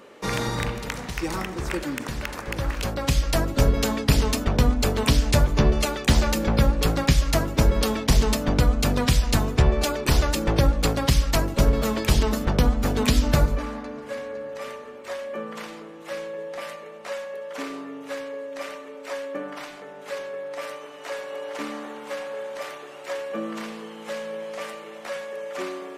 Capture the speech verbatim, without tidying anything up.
Sie haben das Vergnügen.